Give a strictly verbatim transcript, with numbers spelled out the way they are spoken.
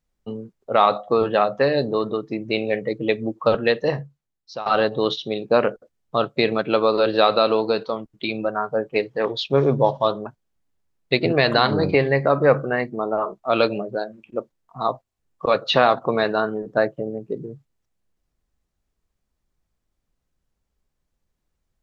रात को जाते हैं, दो दो तीन तीन घंटे के लिए बुक कर लेते हैं सारे दोस्त मिलकर। और फिर मतलब अगर ज्यादा लोग हैं तो हम टीम बनाकर खेलते हैं, उसमें भी बहुत मजा। लेकिन मैदान में खेलने का भी अपना एक मतलब अलग मजा है, मतलब आपको अच्छा है, आपको मैदान मिलता है खेलने के लिए।